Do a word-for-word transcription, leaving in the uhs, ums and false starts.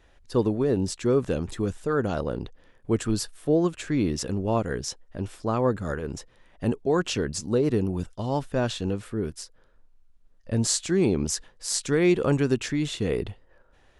till the winds drove them to a third island, which was full of trees and waters, and flower gardens, and orchards laden with all fashion of fruits. And streams strayed under the tree shade.